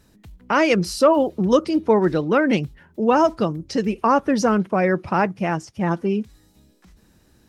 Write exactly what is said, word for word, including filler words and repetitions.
I am so looking forward to learning. Welcome to the Authors on Fire podcast, Kathy.